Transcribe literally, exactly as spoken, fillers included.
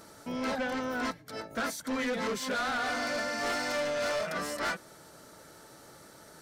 тоскует душа.